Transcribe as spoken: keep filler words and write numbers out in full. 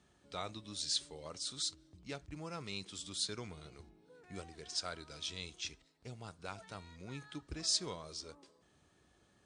resultado dos esforços e aprimoramentos do ser humano. E o aniversário da gente é uma data muito preciosa.